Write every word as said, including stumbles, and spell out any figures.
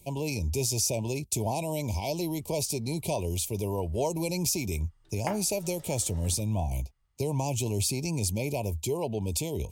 assembly and disassembly to honoring highly requested new colors for their award-winning seating, they always have their customers in mind. Their modular seating is made out of durable material